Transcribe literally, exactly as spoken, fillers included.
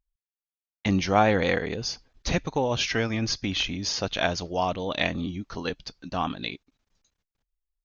In drier areas, typical Australian species such as wattle and eucalypt dominate.